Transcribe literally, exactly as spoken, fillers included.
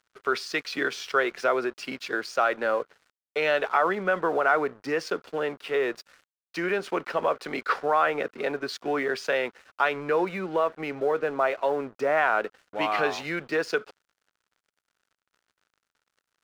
for six years straight because I was a teacher, side note. And I remember when I would discipline kids, students would come up to me crying at the end of the school year saying, I know you love me more than my own dad wow. because you discipline